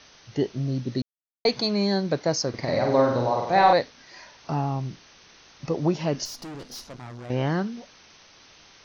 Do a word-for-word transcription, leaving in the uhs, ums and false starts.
didn't need to be taken in, but that's okay. I learned a lot about it. Um, but we had students from Iran,